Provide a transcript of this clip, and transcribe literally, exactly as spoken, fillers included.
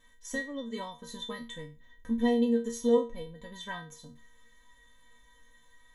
Several of the officers went to him, complaining of the slow payment of his ransom.